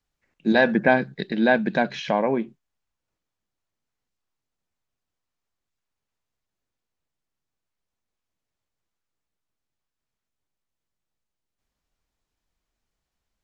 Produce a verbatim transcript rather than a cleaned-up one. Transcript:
اللاعب بتاعك اللاعب بتاعك الشعراوي.